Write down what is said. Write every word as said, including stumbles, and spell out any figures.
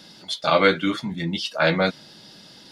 Und dabei dürfen wir nicht einmal